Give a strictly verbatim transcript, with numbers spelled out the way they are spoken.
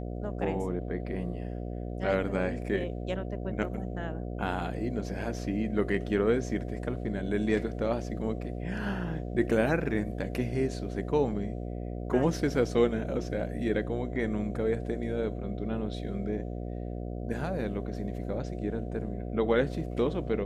¿No crees? Pobre pequeña. La Ay, no, verdad es que este, ya no te no. cuento más nada. Ay, no seas así. Lo que quiero decirte es que al final del día tú estabas así como que, "Ah, declarar renta, ¿qué es eso? ¿Se come? ¿Cómo Ay, se sazona?" O sea, y era como que nunca habías tenido de pronto una noción de, de, ah, de lo que significaba siquiera el término. Lo cual es chistoso, pero